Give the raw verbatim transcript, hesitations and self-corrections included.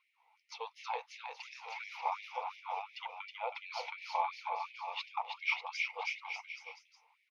Zurzeit sind diese Fahrer, die Milliardengefahr nicht abgeschlossen.